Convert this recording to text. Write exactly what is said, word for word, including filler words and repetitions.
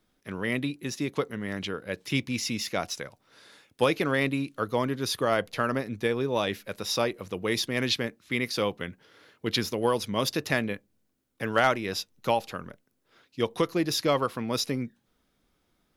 and Randy is the equipment manager at T P C Scottsdale. Blake and Randy are going to describe tournament and daily life at the site of the Waste Management Phoenix Open, which is the world's most attended and rowdiest golf tournament. You'll quickly discover from listening